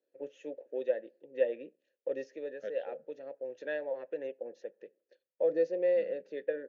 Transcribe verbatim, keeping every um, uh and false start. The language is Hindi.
कुछ चूक हो जा रही जाएगी और जिसकी वजह से अच्छा। आपको जहाँ पहुंचना है वहां पे नहीं पहुंच सकते। और जैसे मैं थिएटर